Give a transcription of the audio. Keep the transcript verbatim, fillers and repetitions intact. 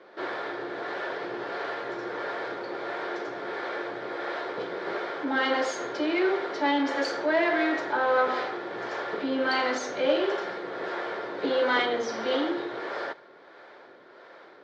minus two times the square root of b minus a, b minus b,